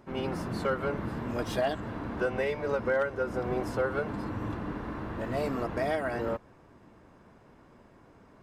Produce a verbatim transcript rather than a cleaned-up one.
means servant. What's that? The name LeBaron doesn't mean servant. The name LeBaron. Yeah.